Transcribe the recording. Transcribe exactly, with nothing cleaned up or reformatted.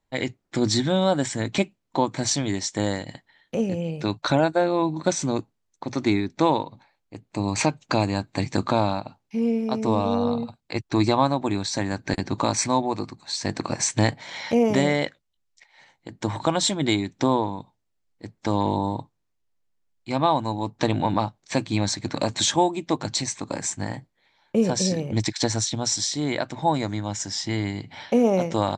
えっと、自分はですね、結構多趣味でして、えっええと、体を動かすのことで言うと、えっと、サッカーであったりとか、へあとえ、は、えっと、山登りをしたりだったりとか、スノーボードとかしたりとかですね。ええ、で、えっと、他の趣味で言うと、えっと、山を登ったりも、まあ、さっき言いましたけど、あと、将棋とかチェスとかですね。ええ、えさし、めえ、ちゃくちゃ指しますし、あと本読みますし、ええ、あとは、